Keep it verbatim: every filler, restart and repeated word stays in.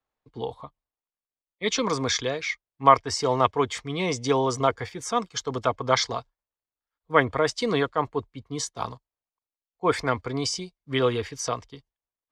Плохо. И о чем размышляешь? Марта села напротив меня и сделала знак официантке, чтобы та подошла. Вань, прости, но я компот пить не стану. Кофе нам принеси, велел я официантке.